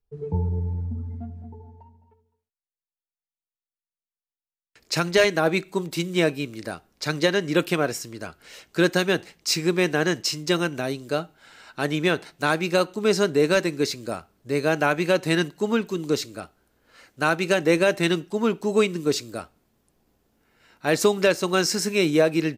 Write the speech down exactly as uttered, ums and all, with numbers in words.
장자의 나비꿈 뒷이야기입니다. 장자는 이렇게 말했습니다. 그렇다면 지금의 나는 진정한 나인가? 아니면 나비가 꿈에서 내가 된 것인가? 내가 나비가 되는 꿈을 꾼 것인가? 나비가 내가 되는 꿈을 꾸고 있는 것인가? 알쏭달쏭한 스승의 이야기를